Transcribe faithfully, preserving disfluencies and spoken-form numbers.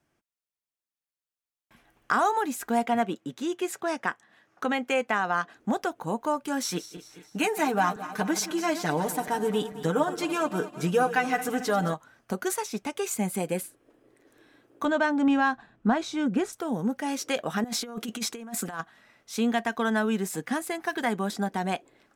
青森健やかナビ生き生き健やか、コメンテーターは元高校教師、現在は株式会社大阪組ドローン事業部事業開発部長の徳指武先生です。この番組は毎週ゲストをお迎えしてお話をお聞きしていますが、新型コロナウイルス感染拡大防止のため